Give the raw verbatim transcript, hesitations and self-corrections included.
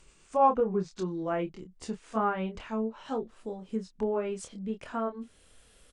Father was delighted to find how helpful his boys had become.